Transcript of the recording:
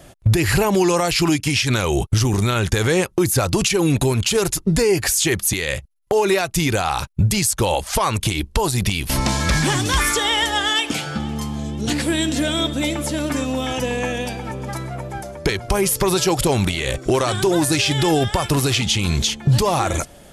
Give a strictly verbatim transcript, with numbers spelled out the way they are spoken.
De hramul orașului Chișinău, Jurnal T V îți aduce un concert de excepție. Olia Tira, disco, funky, pozitiv. Pe paisprezece octombrie, ora douăzeci și două patruzeci și cinci, doar